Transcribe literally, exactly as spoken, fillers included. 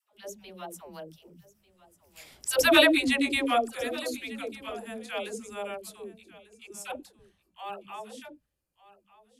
सबसे पहले पीजीटी की बात करें तो स्पीकर की बात है चालीस हजार आठ सौ इकसठ और आवश्यक